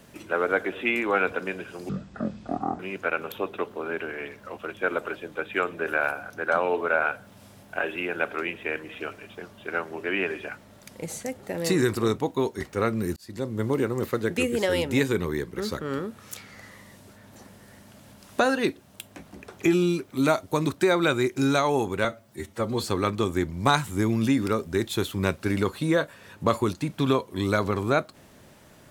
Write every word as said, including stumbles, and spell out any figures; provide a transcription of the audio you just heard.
La verdad que sí, bueno, también es un gusto para mí, para nosotros poder eh, ofrecer la presentación de la, de la obra allí en la provincia de Misiones. ¿eh? Será un que viene ya. Exactamente. Sí, dentro de poco estarán, eh, si la memoria no me falla, creo que es el diez de noviembre, uh-huh. exacto. Padre, el, la, cuando usted habla de la obra, estamos hablando de más de un libro, de hecho es una trilogía bajo el título La verdad